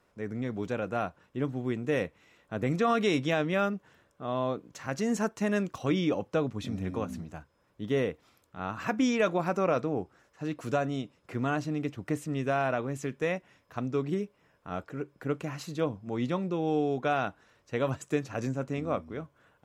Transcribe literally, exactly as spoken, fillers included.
내 능력이 모자라다 이런 부분인데 아, 냉정하게 얘기하면 어, 자진 사퇴는 거의 없다고 보시면 될 것 같습니다. 이게 아, 합의라고 하더라도 사실 구단이 그만하시는 게 좋겠습니다라고 했을 때 감독이 아 그, 그렇게 하시죠. 뭐 이 정도가 제가 봤을 땐 자진 사퇴인 것 같고요.